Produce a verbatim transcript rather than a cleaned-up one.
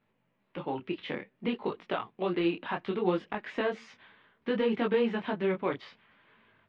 the whole picture. They could, da. All they had to do was access the database that had the reports.